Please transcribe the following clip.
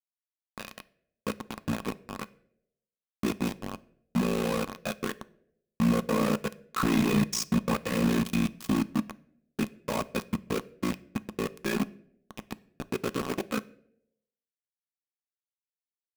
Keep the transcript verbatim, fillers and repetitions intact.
More effort, more creates more energy to the thought that you put in.